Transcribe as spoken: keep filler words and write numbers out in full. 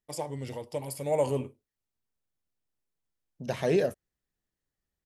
يا صاحبي مش غلطان اصلا ولا غلط. ده حقيقة.